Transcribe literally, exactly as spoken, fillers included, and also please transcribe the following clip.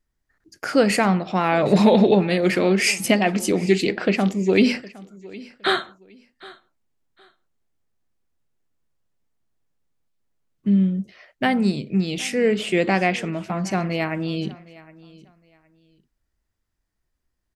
课上的话，我我们有时候时间来不及，我们就直接课上做作业。嗯，那你你是学大概什么方向的呀？你